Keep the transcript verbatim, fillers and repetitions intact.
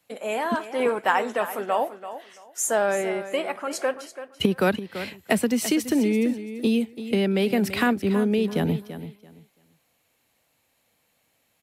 En ære, det er jo dejligt at få lov. Så øh, det er kun skønt. Det er godt. Altså det sidste nye i øh, Megans kamp imod medierne.